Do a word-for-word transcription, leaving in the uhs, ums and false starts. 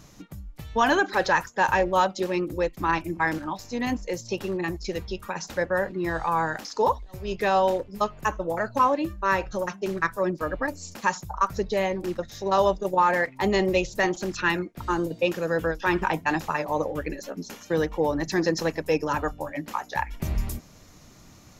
One of the projects that I love doing with my environmental students is taking them to the Pequest River near our school. We go look at the water quality by collecting macroinvertebrates, test the oxygen, the flow of the water, and then they spend some time on the bank of the river trying to identify all the organisms. It's really cool, and it turns into like a big lab reporting project.